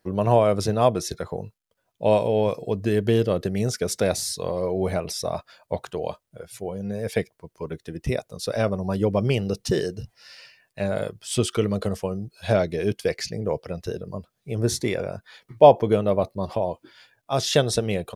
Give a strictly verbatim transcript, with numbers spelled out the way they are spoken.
man har över sin arbetssituation. Och, och, och det bidrar till minskad stress och ohälsa och då få en effekt på produktiviteten. Så även om man jobbar mindre tid eh, så skulle man kunna få en högre utväxling då på den tiden man investerar. Bara på grund av att man har, alltså känner sig mer